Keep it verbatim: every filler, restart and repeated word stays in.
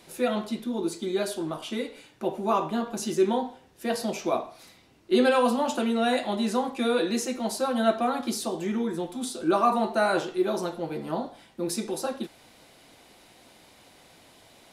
faire un petit tour de ce qu'il y a sur le marché pour pouvoir bien précisément faire son choix. Et malheureusement, je terminerai en disant que les séquenceurs, il n'y en a pas un qui sort du lot, ils ont tous leurs avantages et leurs inconvénients. Donc c'est pour ça qu'il